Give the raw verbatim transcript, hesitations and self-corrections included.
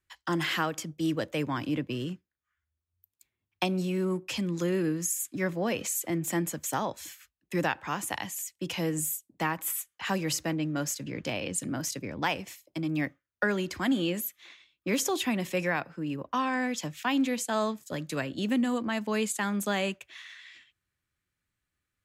on how to be what they want you to be. And you can lose your voice and sense of self through that process, because that's how you're spending most of your days and most of your life. And in your early twenties, you're still trying to figure out who you are, to find yourself. Like, do I even know what my voice sounds like?